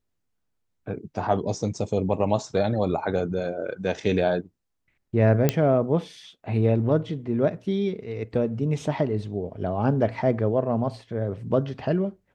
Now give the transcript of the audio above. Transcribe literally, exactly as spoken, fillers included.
انت حابب اصلا تسافر بره مصر يعني ولا حاجه دا داخلي عادي؟ يا باشا بص، هي البادجت دلوقتي اه، توديني الساحل اسبوع. لو عندك حاجة بره مصر في بادجت حلوة